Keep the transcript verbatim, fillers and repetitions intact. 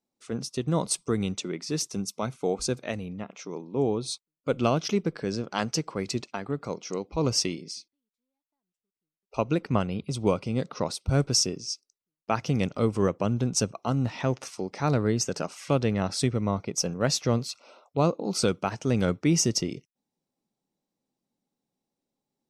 difference did not spring into existence by force of any natural laws, but largely because of antiquated agricultural policies. Public money is working at cross purposes, backing an overabundance of unhealthful calories that are flooding our supermarkets and restaurants, while also battling obesity